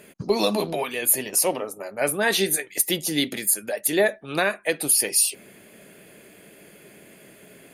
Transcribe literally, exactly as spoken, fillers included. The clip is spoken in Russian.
Было бы более целесообразно назначить заместителей председателя на эту сессию.